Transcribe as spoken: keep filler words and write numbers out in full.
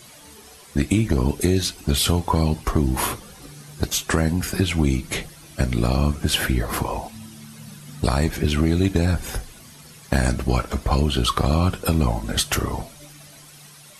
The ego is the so-called proof that strength is weak and love is fearful. Life is really death, and what opposes God alone is true.